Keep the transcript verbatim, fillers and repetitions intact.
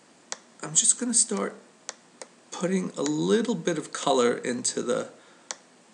I'm just going to start putting a little bit of color into the